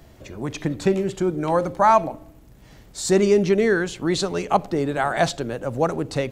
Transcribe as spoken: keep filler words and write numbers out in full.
which continues to ignore the problem. City engineers recently updated our estimate of what it would take